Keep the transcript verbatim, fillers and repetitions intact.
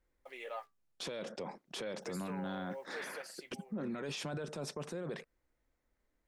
vera. Certo, certo, questo, non, questo è sicuro. Non riesci mai a dare trasporto vero perché